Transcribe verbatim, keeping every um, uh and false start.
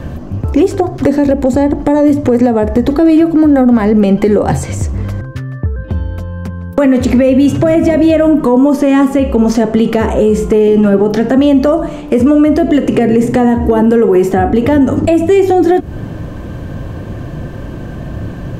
Listo, dejas reposar para después lavarte tu cabello como normalmente lo haces. Bueno, Chiqui Babies, pues ya vieron cómo se hace, cómo se aplica este nuevo tratamiento. Es momento de platicarles cada cuándo lo voy a estar aplicando. Este es un tratamiento